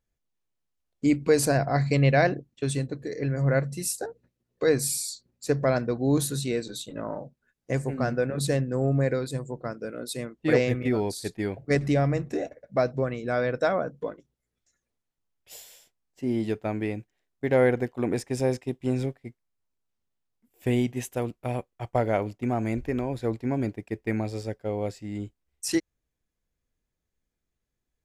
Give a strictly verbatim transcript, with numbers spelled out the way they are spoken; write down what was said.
Y pues a, a general, yo siento que el mejor artista, pues separando gustos y eso, sino Mm, enfocándonos en números, enfocándonos en sí, objetivo, premios. objetivo. Objetivamente, Bad Bunny, la verdad, Bad Bunny. Sí, yo también. Pero a ver, de Colombia, es que sabes que pienso que Fade está ul- a- apagado últimamente, ¿no? O sea, últimamente, ¿qué temas ha sacado así? Sí,